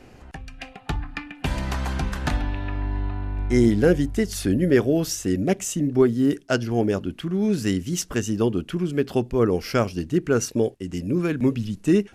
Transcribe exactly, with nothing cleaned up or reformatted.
Et l'invité de ce numéro, c'est Maxime Boyer, adjoint au maire de Toulouse et vice-président de Toulouse Métropole en charge des déplacements et des nouvelles mobilités.